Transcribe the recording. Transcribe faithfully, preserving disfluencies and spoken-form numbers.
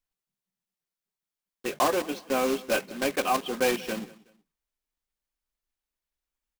The artist knows that to make an observation